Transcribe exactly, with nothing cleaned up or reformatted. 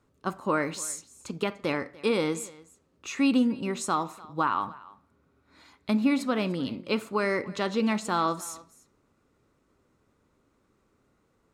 Of course, to get there is treating yourself well. And here's what I mean. If we're judging ourselves